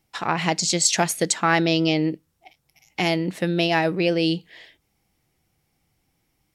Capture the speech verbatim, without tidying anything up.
I had to just trust the timing, and and for me, I really